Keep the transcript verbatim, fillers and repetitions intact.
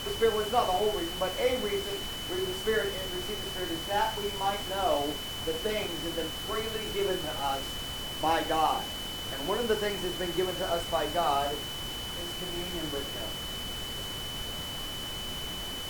the Spirit, well, it's not the whole reason, but a reason we the Spirit and receive the Spirit is that we might know the things that have been freely given to us by God. And one of the things that's been given to us by God is communion with Him.